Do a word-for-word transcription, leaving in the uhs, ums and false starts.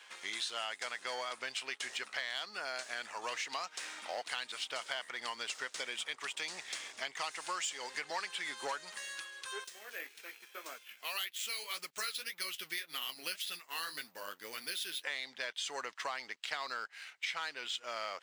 He's uh, going to go eventually to Japan uh, and Hiroshima. All kinds of stuff happening on this trip that is interesting and controversial. Good morning to you, Gordon. Good morning. Thank you so much. All right, so uh, the president goes to Vietnam, lifts an arm embargo, and this is aimed at sort of trying to counter China's uh,